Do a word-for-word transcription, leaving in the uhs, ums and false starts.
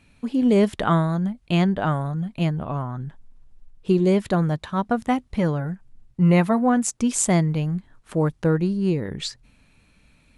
He lived on and on and on. He lived on the top of that pillar, never once descending, for thirty years.